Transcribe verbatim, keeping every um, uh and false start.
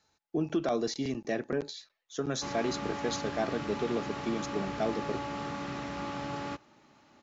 Un total de sis intèrprets són necessaris per a fer-se càrrec de tot l'efectiu instrumental de percussió.